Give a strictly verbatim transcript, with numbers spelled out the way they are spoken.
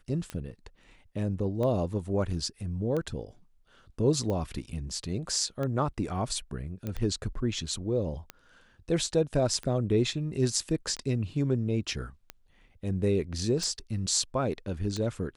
infinite and the love of what is immortal, those lofty instincts are not the offspring of his capricious will. Their steadfast foundation is fixed in human nature, and they exist in spite of his efforts.